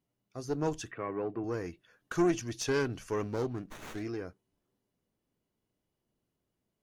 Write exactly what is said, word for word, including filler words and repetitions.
As the motor-car rolled away, courage returned for a moment to Ophelia.